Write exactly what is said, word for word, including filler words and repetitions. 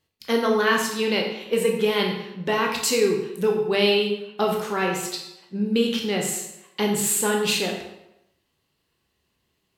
And the last unit is again back to the way of Christ, meekness and sonship.